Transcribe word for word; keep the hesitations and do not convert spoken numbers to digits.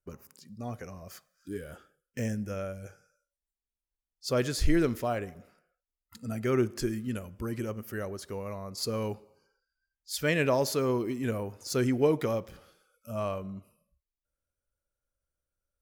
but knock it off. Yeah. And uh, so I just hear them fighting, and I go to, to, you know, break it up and figure out what's going on. So Svein had also, you know, so he woke up, um,